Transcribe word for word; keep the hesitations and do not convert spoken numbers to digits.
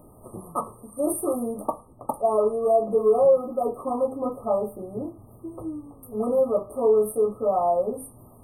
This week, uh, we read The Road by Cormac McCarthy, winner of a Pulitzer Prize.